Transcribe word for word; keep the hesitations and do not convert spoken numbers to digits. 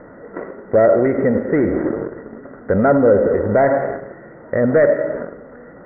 But we can see the numbers is back, and that's